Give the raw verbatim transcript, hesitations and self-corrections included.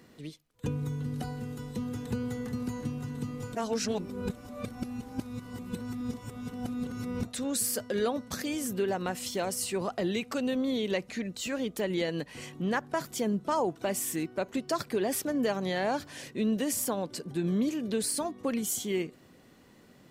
Lui. Arrangement. Tous, l'emprise de la mafia sur l'économie et la culture italienne n'appartiennent pas au passé. Pas plus tard que la semaine dernière, une descente de mille deux cents policiers